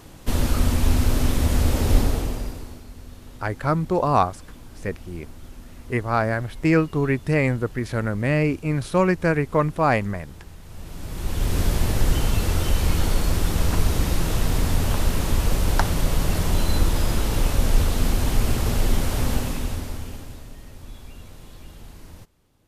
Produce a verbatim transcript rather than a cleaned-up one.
I come to ask, said he, if I am still to retain the prisoner May in solitary confinement.